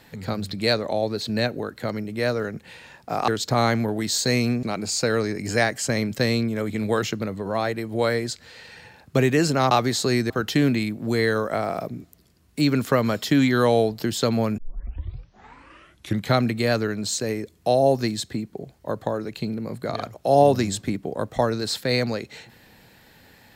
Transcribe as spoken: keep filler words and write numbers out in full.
It mm-hmm. comes together, all this network coming together. And uh, there's time where we sing, not necessarily the exact same thing. You know, we can worship in a variety of ways. But it is an obviously the opportunity where um, even from a two-year-old through someone can come together and say, all these people are part of the kingdom of God. Yeah. All these people are part of this family.